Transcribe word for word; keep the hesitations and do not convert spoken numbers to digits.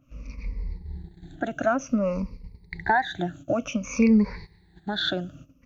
прекрасную кашля очень сильных машин.